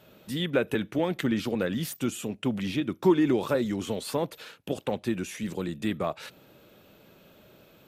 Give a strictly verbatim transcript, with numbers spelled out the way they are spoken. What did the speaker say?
À tel point que les journalistes sont obligés de coller l'oreille aux enceintes pour tenter de suivre les débats.